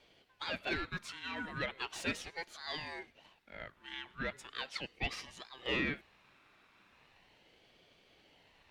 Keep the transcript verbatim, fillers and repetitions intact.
I found it to you, I'm accessible to you, and we want to answer questions that I have.